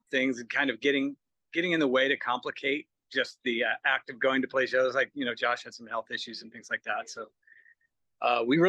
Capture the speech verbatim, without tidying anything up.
things and kind of getting getting in the way to complicate just the uh, act of going to play shows. Like, you know, Josh had some health issues and things like that. So uh, we really